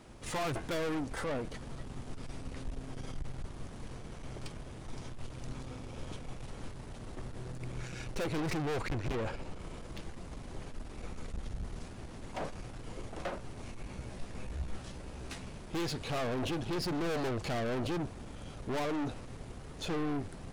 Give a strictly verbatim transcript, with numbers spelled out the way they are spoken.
five Bearing Craig. Take a little walk in here. Here's a car engine, here's a normal car engine. One, two,